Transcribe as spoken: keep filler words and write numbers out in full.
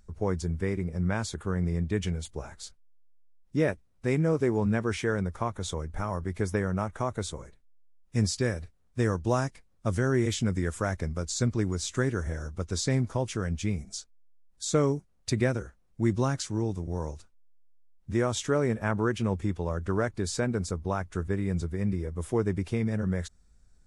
anthropoids invading and massacring the indigenous blacks. Yet, they know they will never share in the Caucasoid power because they are not Caucasoid. Instead, they are black, a variation of the Afrakan but simply with straighter hair but the same culture and genes. So, together, we blacks rule the world. The Australian Aboriginal people are direct descendants of black Dravidians of India before they became intermixed.